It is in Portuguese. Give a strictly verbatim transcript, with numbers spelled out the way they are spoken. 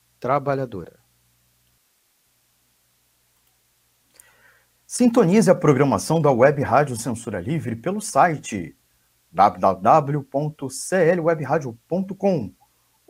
trabalhadora. Sintonize a programação da Web Rádio Censura Livre pelo site w w w ponto c l web radio ponto com